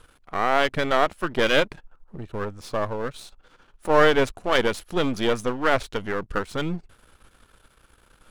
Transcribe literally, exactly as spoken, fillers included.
"I cannot forget it," retorted the Sawhorse, "for it is quite as flimsy as the rest of your person."